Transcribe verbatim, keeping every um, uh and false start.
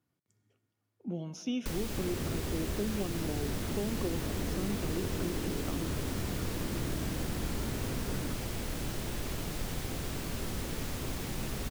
黃師傅去大埔搬運路幫個後生仔睇皮蛋